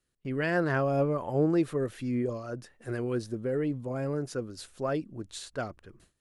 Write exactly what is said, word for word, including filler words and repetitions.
He ran, however, only for a few yards, and it was the very violence of his flight which stopped him.